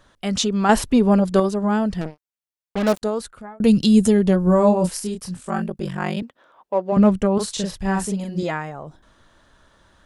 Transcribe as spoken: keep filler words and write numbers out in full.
and she must be one of those around him. One of those crowding either the row of seats in front or behind, or one of those just passing in the aisle.